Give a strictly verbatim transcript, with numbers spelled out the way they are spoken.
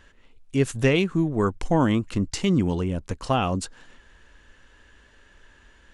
If they who were poring continually at the clouds